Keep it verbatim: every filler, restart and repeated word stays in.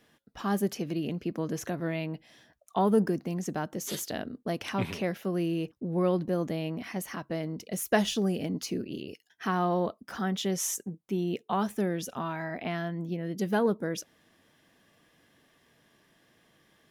positivity in people discovering all the good things about the system, like how mm-hmm. carefully world building has happened, especially in two E, how conscious the authors are and, you know, the developers.